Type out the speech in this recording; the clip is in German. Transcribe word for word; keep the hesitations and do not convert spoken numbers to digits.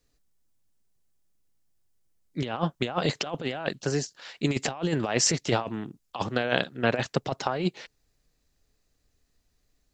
Ja, ja, ich glaube, ja, das ist in Italien weiß ich, die haben auch eine, eine rechte Partei.